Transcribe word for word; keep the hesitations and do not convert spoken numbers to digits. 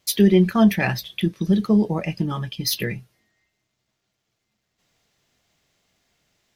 stood in contrast to political or economic history.